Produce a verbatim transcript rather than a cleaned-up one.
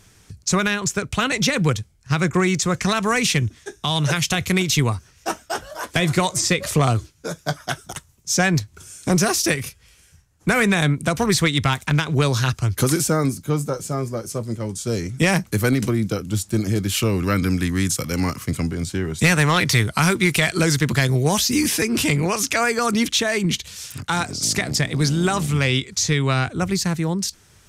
to announce that Planet Jedward have agreed to a collaboration on hashtag Konnichiwa. They've got sick flow. Send. Fantastic. Knowing them, they'll probably tweet you back, and that will happen. Because it sounds, because that sounds like something I would say. Yeah. If anybody that just didn't hear the show randomly reads that, they might think I'm being serious. Yeah, they might do. I hope you get loads of people going, what are you thinking? What's going on? You've changed. Uh, Skepta, it was lovely to, uh, lovely to have you on.